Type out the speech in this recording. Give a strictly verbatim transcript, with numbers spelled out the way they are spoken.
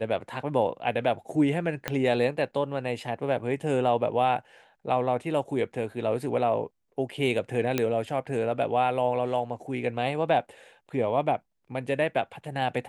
แต่แบบทักไปบอกอาจจะแบบคุยให้มันเคลียร์เลยตั้งแต่ต้นมาในแชทว่าแบบเฮ้ยเธอเราแบบว่าเราเราที่เราคุยกับเธอคือเรารู้สึกว่าเราโอเคกับเธอนะหรือเราชอบเธอแล้วแบบว่าลองเราลองมาคุยกันไหมว่าแบบเผื่อว่าแบบมันจะได้แบบพัฒนาไป